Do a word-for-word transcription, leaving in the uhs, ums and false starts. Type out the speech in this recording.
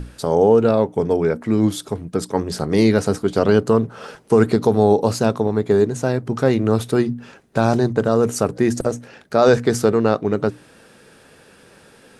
ahora o cuando voy a clubs con, pues, con mis amigas a escuchar reggaetón, porque como, o sea, como me quedé en esa época y no estoy tan enterado de los artistas, cada vez que suena una, una canción